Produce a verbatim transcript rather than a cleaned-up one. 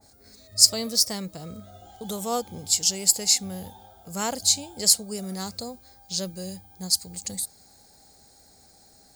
swoim występem udowodnić, że jesteśmy warci, zasługujemy na to, żeby nas publiczność